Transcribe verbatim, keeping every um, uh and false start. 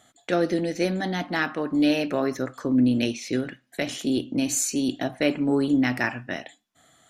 Doeddwn nhw ddim yn adnabod neb oedd o'r cwmni neithiwr, felly nes i yfed mwy nag arfer.